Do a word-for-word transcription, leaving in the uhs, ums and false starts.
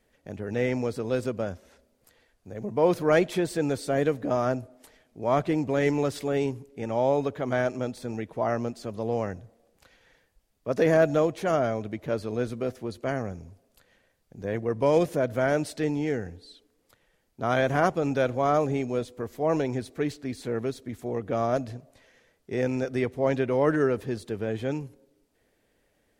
and her name was Elizabeth. And they were both righteous in the sight of God, walking blamelessly in all the commandments and requirements of the Lord. But they had no child because Elizabeth was barren, and they were both advanced in years. Now it happened that while he was performing his priestly service before God in the appointed order of his division,